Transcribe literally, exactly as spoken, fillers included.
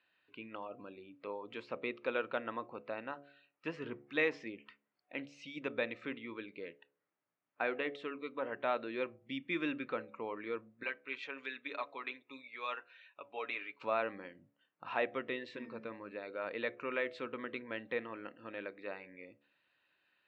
Normally तो जो सफ़ेद कलर का नमक होता है ना, just replace it and see the benefit you will get. Iodide salt को एक बार हटा दो, your BP will be controlled, your blood pressure will be according to your body requirement, hypertension खत्म हो जाएगा, इलेक्ट्रोलाइट्स ऑटोमेटिक मेंटेन होने लग जाएंगे।